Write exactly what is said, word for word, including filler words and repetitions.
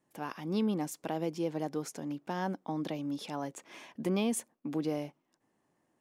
a nimi nás prevedie veľa dôstojný pán Ondrej Michalec. Dnes bude